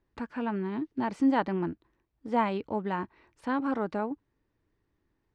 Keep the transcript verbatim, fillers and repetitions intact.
था खालामनो नारसिनजादोंमोन, जाय अब्ला सा भारतआव